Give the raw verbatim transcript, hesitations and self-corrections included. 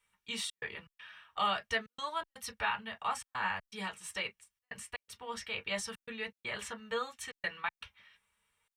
i Syrien. Og da mødrene til børnene også har, de har altså stat, statsborgerskab, ja, så følger de altså med til Danmark.